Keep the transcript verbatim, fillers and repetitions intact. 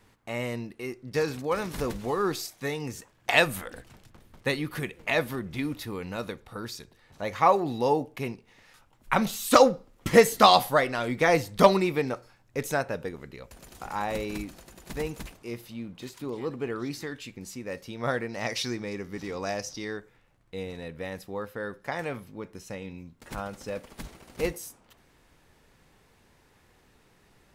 and it does one of the worst things ever that you could ever do to another person. Like, how low can... I'm so pissed off right now. You guys don't even know. It's not that big of a deal. I think if you just do a little bit of research, you can see that Team Harden actually made a video last year in Advanced Warfare, kind of with the same concept. It's